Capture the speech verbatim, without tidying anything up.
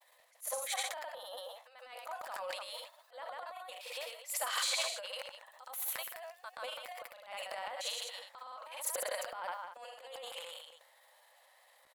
संशोधकांनी macro county लबामा येथील सहाशे आफ्रिकन अमेरिकन घटनांची अभ्यास संदर्भात नोंदणी केली.